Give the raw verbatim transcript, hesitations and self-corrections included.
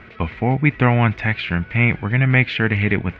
Before we throw on texture and paint, we're going to make sure to hit it with